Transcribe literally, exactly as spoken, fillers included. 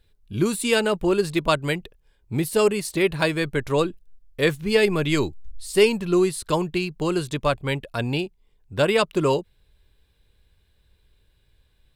Louisiana police department, Missouri state highway petrol, FBI మరియు Saint Louis county police department అన్నీ దర్యాప్తులో